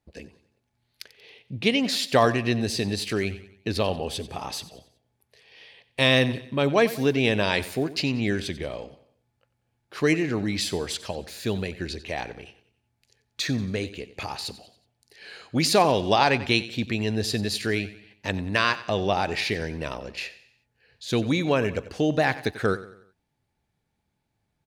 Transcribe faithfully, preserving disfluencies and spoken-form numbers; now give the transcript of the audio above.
thing. Getting started in this industry is almost impossible. And my wife Lydia and I, fourteen years ago, created a resource called Filmmakers Academy to make it possible. We saw a lot of gatekeeping in this industry and not a lot of sharing knowledge. So we wanted to pull back the curtain